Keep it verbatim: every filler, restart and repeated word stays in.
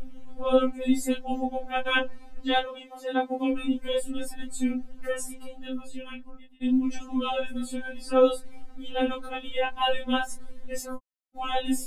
Porque dice el poco con Qatar, ya lo vimos en la Copa América, es una selección casi que internacional porque tiene muchos jugadores nacionalizados y la localidad además es Morales